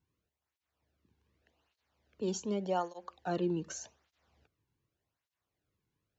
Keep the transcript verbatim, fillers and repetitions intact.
Песня «Диалог» ремикс.